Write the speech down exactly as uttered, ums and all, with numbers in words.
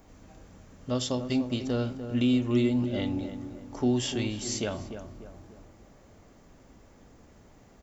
Law Shau Ping Peter, Li Rulin and Khoo Swee Chiow.